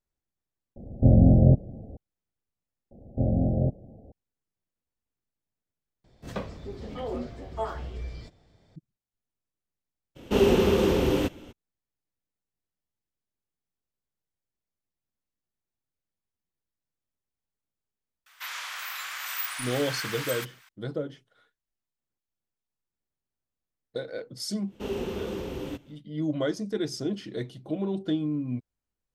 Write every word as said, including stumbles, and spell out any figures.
Nossa, verdade, verdade. É, é, sim, é, e, e o mais interessante é que como não tem